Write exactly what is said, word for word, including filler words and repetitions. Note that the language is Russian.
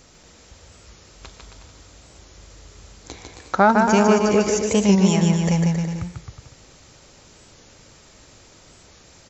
Как делать эксперименты?